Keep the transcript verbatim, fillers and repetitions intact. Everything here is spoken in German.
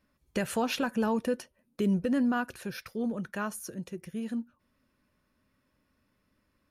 Der Vorschlag lautet, den Binnenmarkt für Strom und Gas zu integrieren